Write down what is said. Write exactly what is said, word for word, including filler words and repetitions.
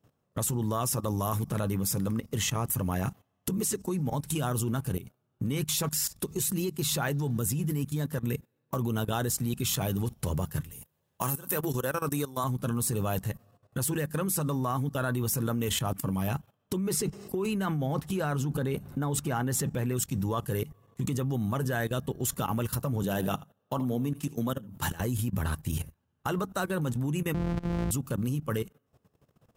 रसूलुल्लाह सल्लल्लाहु अलैहि वसल्लम ने इरशाद फरमाया, तुम में से कोई मौत की आरजू ना करे, नेक शख्स तो इसलिए कि शायद वो मजीद नेकियां कर ले, और गुनाहगार इसलिए कि शायद वो तौबा कर ले। और हजरत अबू हुरैरा रज़ियल्लाहु तआला अन्हु से रिवायत है, रसूल अकरम सल्लल्लाहु अलैहि वसल्लम ने इरशाद फरमाया, तुम में से कोई ना मौत की आरजू करे, ना उसके आने से पहले उसकी दुआ करे, क्योंकि जब वो मर जाएगा तो उसका अमल खत्म हो जाएगा, और मोमिन की उम्र भलाई ही बढ़ाती है। अलबत्ता अगर मजबूरी में आरजू करनी ही पड़े